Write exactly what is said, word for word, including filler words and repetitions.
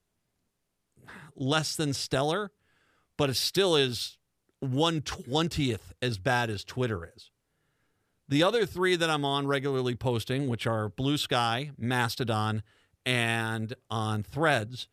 less than stellar, but it still is one twentieth as bad as Twitter is. The other three that I'm on regularly posting, which are Blue Sky, Mastodon, and on Threads,